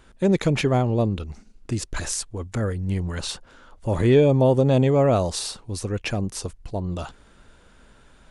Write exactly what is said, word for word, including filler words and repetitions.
In the country round London, these pests were very numerous, for here more than anywhere else was there a chance of plunder.